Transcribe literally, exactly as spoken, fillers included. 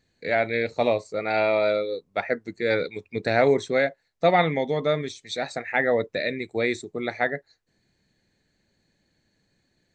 يعني خلاص انا بحب كده مت- متهور شويه. طبعا الموضوع ده مش مش احسن حاجه، والتأني كويس وكل حاجه.